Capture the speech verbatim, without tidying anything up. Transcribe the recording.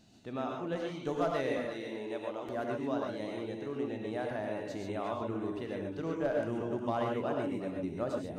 ဒီမှာအခုလက်ရှိဒုက္ခတဲ့အနေနဲ့ပေါ့နော်ရာသီဥတုကလည်းရရင်သူတို့အနေနဲ့နေရထိုင်တဲ့အခြေအနေအောင်ဘယ်လိုလိုဖြစ်လဲသူတို့အတွက်အလိုလိုပါတယ်လို့အနေနဲ့မသိဘူးเนาะရှင်